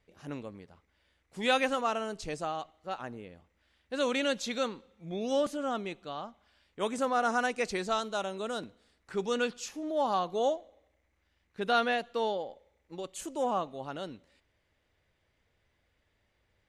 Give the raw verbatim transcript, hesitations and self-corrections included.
하는 겁니다. 구약에서 말하는 제사가 아니에요. 그래서 우리는 지금 무엇을 합니까? 여기서 말하는 하나님께 제사한다는 것은 그분을 추모하고 그 다음에 또 뭐 추도하고 하는